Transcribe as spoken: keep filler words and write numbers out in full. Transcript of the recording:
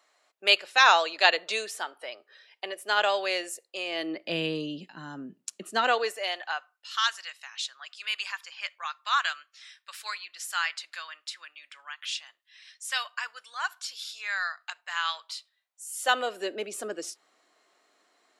make a foul, you got to do something. And it's not always in a, um, it's not always in a positive fashion. Like you maybe have to hit rock bottom before you decide to go into a new direction. So I would love to hear about some of the, maybe some of the